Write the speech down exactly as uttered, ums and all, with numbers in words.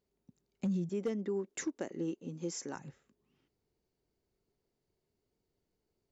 and he didn't do too badly in his life.